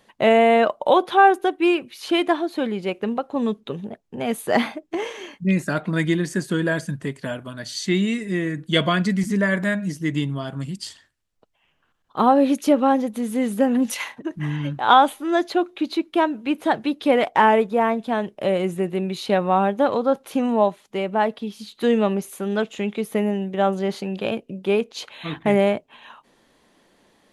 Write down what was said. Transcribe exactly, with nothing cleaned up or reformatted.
Ee, o tarzda bir şey daha söyleyecektim. Bak unuttum. Ne- Neyse. Neyse, aklına gelirse söylersin tekrar bana. Şeyi e, yabancı dizilerden izlediğin var mı hiç? Abi hiç yabancı dizi izlemedim. Hmm. Aslında çok küçükken bir ta- bir kere ergenken e, izlediğim bir şey vardı. O da Teen Wolf diye. Belki hiç duymamışsındır çünkü senin biraz yaşın ge- geç. Okay. Hani